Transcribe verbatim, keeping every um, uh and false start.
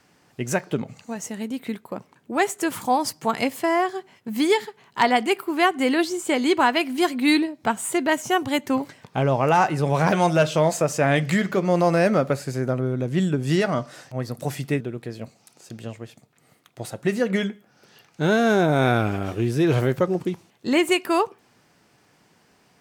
Exactement. Ouais, c'est ridicule, quoi. ouest france point f r vire à la découverte des logiciels libres avec virgule par Sébastien Breteau. Alors là, ils ont vraiment de la chance. Ça, c'est un gul comme on en aime parce que c'est dans le, la ville de Vire. Bon, ils ont profité de l'occasion. C'est bien joué. Pour s'appeler virgule. Ah, rusé, j'avais pas compris. Les Échos.